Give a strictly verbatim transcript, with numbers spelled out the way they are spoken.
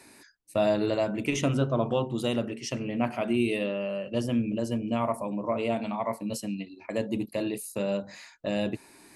فالابلكيشن زي طلبات وزي الابلكيشن اللي ناجحه دي، آه، لازم لازم نعرف، او من رايي يعني نعرف الناس ان الحاجات دي بتكلف، آه،